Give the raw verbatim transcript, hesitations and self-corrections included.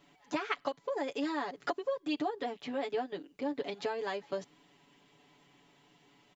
Yeah, got people like yeah, got people they don't want to have children and they want to they want to enjoy life first.